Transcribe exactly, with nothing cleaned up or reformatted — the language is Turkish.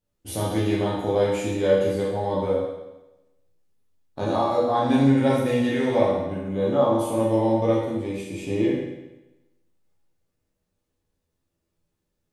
Sanat egemen kolay bir şey değil. Herkes yapamadı. Hani a- annemle biraz dengeliyorlardı birbirlerini ama sonra babam bırakınca işte şeyi